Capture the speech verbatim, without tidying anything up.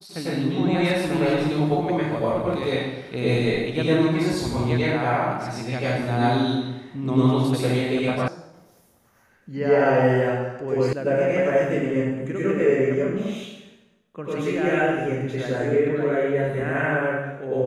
el mismo día se me había sentido un poco mejor porque eh, ella no tiene su familia acá, así que al final no nos gustaría que ella pase. Ya, ya, ya, pues la verdad que me parece bien. Yo creo que deberíamos conseguir a alguien que se la lleve por ahí a cenar o